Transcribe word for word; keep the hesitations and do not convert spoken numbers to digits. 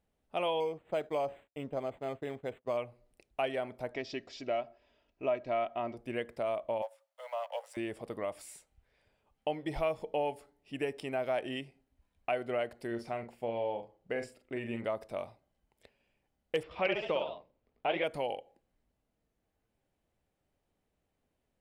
Hello, Cyprus International Film Festival. I am Takeshi Kushida, writer and director of Woman of the Photographs. On behalf of Hideki Nagai, I would like to thank for Best Leading Actor. Efharisto, arigatou.